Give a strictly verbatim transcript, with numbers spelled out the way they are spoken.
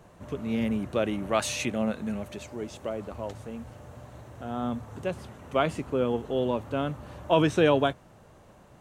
Putting the anti-bloody rust shit on it, and then I've just resprayed the whole thing. Um, but that's basically all, all I've done. Obviously I'll whack